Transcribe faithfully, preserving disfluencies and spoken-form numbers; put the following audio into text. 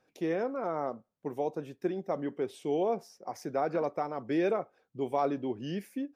pequena, por volta de trinta mil pessoas. A cidade ela está na beira do Vale do Rift,